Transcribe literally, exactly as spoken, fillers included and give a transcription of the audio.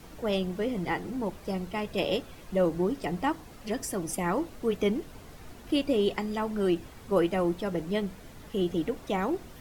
quen với hình ảnh một chàng trai trẻ, đầu búi chỏm tóc, rất xông xáo, vui tính. Khi thì anh lau người, gội đầu cho bệnh nhân, khi thì đút cháo,